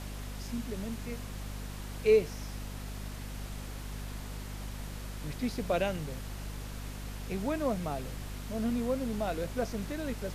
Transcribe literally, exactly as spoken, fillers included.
Simplemente es. Me estoy separando. ¿Es bueno o es malo? No, no es ni bueno ni malo. ¿Es placentero o displacentero?